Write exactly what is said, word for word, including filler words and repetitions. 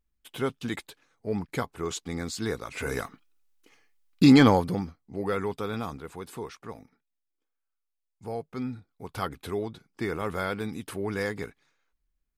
outtröttligt om kapprustningens ledartröja. Ingen av dem vågar låta den andra få ett försprång. Vapen och taggtråd delar världen i två läger